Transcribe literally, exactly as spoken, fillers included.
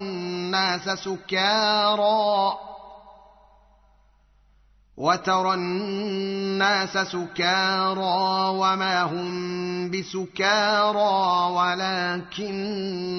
الناس سكارى وترى الناس سكارى وما هم بسكارى ولكن